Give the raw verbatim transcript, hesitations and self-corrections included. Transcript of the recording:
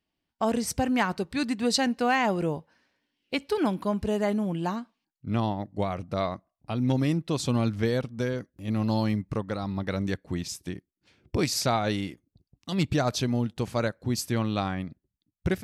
Ho risparmiato più di duecento euro. E tu non comprerai nulla? No, guarda, al momento sono al verde e non ho in programma grandi acquisti. Poi sai, non mi piace molto fare acquisti online.